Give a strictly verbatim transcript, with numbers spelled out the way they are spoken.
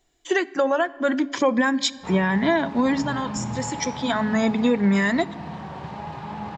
Sürekli olarak böyle bir problem çıktı yani. O yüzden o stresi çok iyi anlayabiliyorum yani.